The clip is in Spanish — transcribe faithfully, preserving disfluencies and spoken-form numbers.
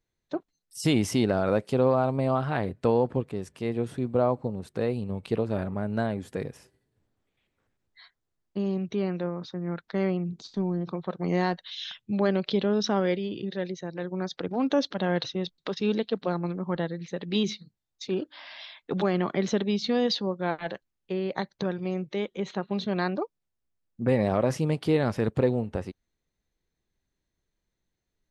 ¿Tú? Sí, sí, la verdad quiero darme baja de todo porque es que yo soy bravo con ustedes y no quiero saber más nada de ustedes. Entiendo, señor Kevin, su inconformidad. Bueno, quiero saber y, y realizarle algunas preguntas para ver si es posible que podamos mejorar el servicio, ¿sí? Bueno, ¿el servicio de su hogar eh, actualmente está funcionando? Ven, ahora sí me quieren hacer preguntas.